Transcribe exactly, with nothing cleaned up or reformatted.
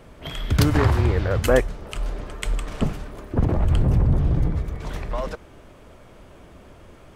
shooting me in the back.